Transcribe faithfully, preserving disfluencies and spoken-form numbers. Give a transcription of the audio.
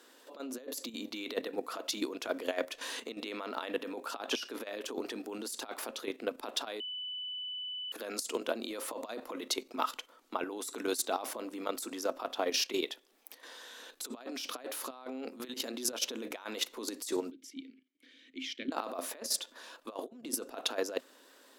man selbst die Idee der Demokratie untergräbt, indem man eine demokratisch gewählte und im Bundestag vertretene Partei grenzt und an ihr vorbei Politik macht, mal losgelöst davon, wie man zu dieser Partei steht. Zu beiden Streitfragen will ich an dieser Stelle gar nicht Position beziehen. Ich stelle aber fest, warum diese Partei seit